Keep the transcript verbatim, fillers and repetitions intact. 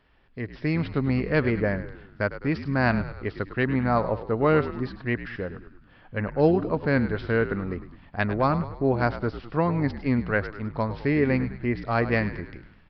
It seems to me evident that this man is a criminal of the worst description, an old offender certainly, and one who has the strongest interest in concealing his identity.